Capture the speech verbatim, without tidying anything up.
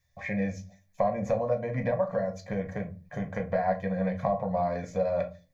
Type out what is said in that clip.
option is finding someone that maybe Democrats could could could, could back in, in a compromise uh,